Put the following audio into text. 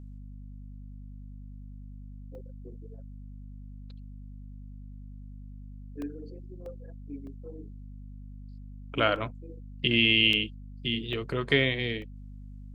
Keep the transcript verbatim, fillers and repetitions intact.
Claro. Y, y yo creo que